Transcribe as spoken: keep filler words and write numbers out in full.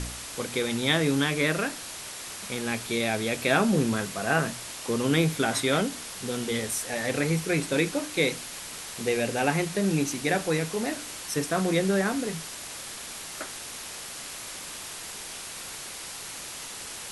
porque venía de una guerra en la que había quedado muy mal parada, con una inflación donde hay registros históricos que de verdad la gente ni siquiera podía comer, se está muriendo de hambre.